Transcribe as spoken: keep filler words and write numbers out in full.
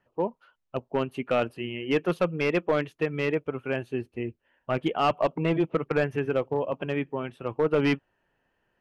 को अब कौन सी कार चाहिए। ये तो सब मेरे पॉइंट्स थे, मेरे प्रेफरेंसेस थे। बाकी आप अपने भी प्रेफरेंसेस रखो, अपने भी पॉइंट्स रखो, तभी